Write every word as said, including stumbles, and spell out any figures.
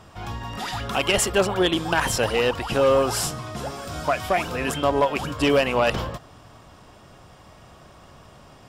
I guess it doesn't really matter here because, quite frankly, there's not a lot we can do anyway.